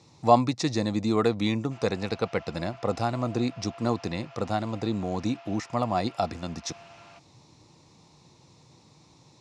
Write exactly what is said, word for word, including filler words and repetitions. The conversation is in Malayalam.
വമ്പിച്ച ജനവിധിയോടെ വീണ്ടും തെരഞ്ഞെടുക്കപ്പെട്ടതിന് പ്രധാനമന്ത്രി ജുഗ്നൗത്തിനെ പ്രധാനമന്ത്രി മോദി ഊഷ്മളമായി അഭിനന്ദിച്ചു.